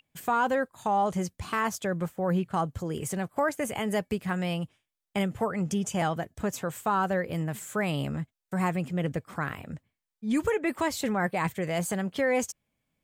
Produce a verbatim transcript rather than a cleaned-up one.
father called his pastor before he called police. And of course, this ends up becoming an important detail that puts her father in the frame for having committed the crime. You put a big question mark after this, and I'm curious,